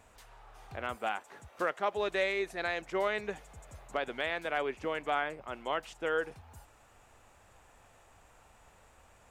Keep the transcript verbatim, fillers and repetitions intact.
And I'm back for a couple of days, and I am joined by the man that I was joined by on March third.